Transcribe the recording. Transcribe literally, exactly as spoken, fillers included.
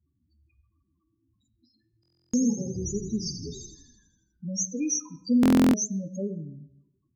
записываешь на стрижку, ты не можешь мне пойми.